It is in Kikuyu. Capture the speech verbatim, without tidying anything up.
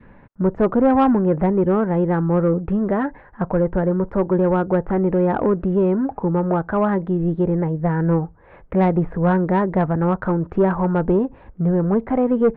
Mũtongoria wa mũng'ethanĩro Raila Amolo Odinga akoretwo arĩ mũtongoria wa ngwatanĩro ya O D M kuma mwaka wa ngiri igĩrĩ na ithano. Gladys Wanga, gavana wa kaunti ya Homa Bay, niwe mũikarĩri gĩtĩ